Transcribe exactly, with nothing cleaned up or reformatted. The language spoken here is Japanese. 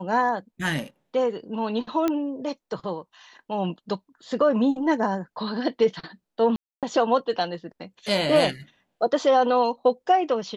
が、はい。で、もう日本列島、もうどすごいみんなが怖がってたと私は思ってたんですね。ええ、で、ええ。私、あの、北海道出